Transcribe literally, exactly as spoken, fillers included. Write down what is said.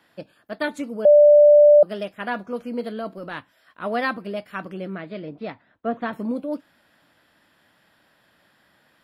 把到这个我个来看到不？里面的老婆吧，啊，我那不个来看不个来买这人家，不啥什么多。